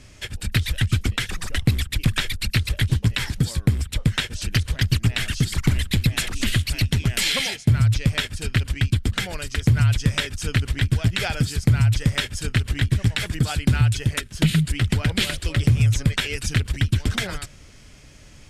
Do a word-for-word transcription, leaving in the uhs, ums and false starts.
Everybody nod your head to the beat. What? Or maybe throw your hands in the air to the beat. Come on.